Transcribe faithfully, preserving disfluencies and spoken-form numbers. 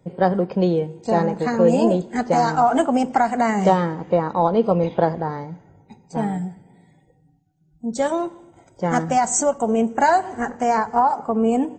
ប្រះដូចគ្នាចាអ្នកឃើញនេះចាអនេះក៏មានប្រះដែរចាតែអនេះក៏មានប្រះដែរចាអញ្ចឹងអតែសួតក៏មានប្រះអតែអក៏មាន